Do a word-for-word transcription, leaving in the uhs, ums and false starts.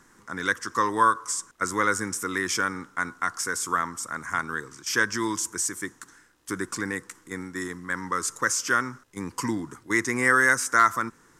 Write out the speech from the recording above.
and electrical works, as well as installation and access ramps and handrails. The schedule specific to the clinic in the member's question include waiting area, staff and